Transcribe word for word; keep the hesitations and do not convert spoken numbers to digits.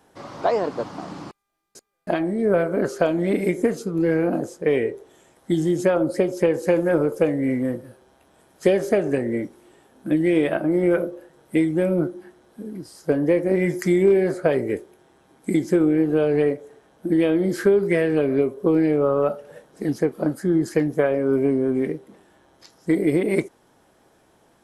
काही हरकत नाही. सांगली भागात सांगली एकच उदाहरण असं आहे की जिथं आमच्या चर्चा न होता निर्णय चर्चा झाली. म्हणजे आम्ही एकदम संध्याकाळी टी व्हीवरच पाहिजे की इथं उमेदवार आहे. म्हणजे आम्ही शोध घ्यायला लागलो कोण आहे बाबा, त्यांचं कॉन्ट्रिब्युशन काय वगैरे वगैरे. ते हे एक